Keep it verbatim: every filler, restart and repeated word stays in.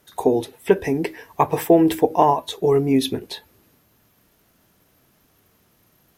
called "flipping" are performed for art or amusement.